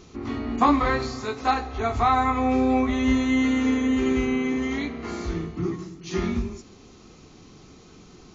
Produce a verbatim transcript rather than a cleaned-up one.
Van Meister Tatja Family.